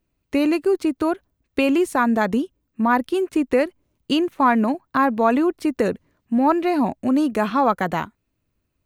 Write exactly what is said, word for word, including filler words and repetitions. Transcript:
ᱛᱮᱞᱮᱜᱩ ᱪᱤᱛᱟᱹᱨ ᱯᱮᱞᱤ ᱥᱟᱱᱫᱟᱫᱤ, ᱢᱟᱨᱠᱤᱱ ᱪᱤᱛᱟᱹᱨ ᱤᱱᱯᱷᱟᱨᱱᱳ ᱟᱨ ᱵᱚᱞᱤᱣᱩᱰ ᱪᱤᱛᱟᱹᱨ ᱢᱚᱱ ᱨᱮᱦᱚᱸ ᱩᱱᱤᱭ ᱜᱟᱦᱟᱣ ᱟᱠᱟᱫᱟ ᱾